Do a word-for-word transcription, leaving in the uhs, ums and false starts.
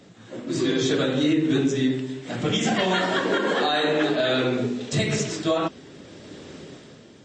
Monsieur Chevalier, würden Sie nach Paris kommen, einen ähm, Text dort